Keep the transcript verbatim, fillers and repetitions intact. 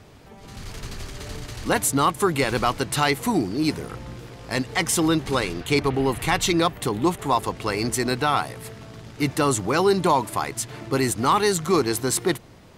Let's not forget about the Typhoon either, an excellent plane capable of catching up to Luftwaffe planes in a dive. It does well in dogfights, but is not as good as the Spitfire.